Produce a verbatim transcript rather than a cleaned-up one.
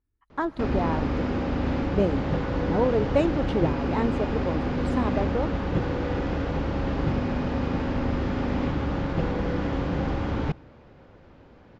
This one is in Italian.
Altro che arte. Bene, ma ora il tempo ce l'hai, anzi a proposito, sabato?